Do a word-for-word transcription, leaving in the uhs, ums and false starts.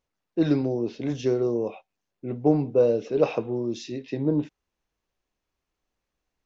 الموت، الجروح، البومبات، الحبوس، في منف